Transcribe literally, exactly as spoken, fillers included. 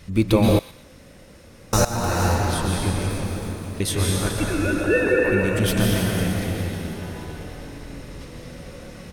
Bito sono le sue partite, quindi giustamente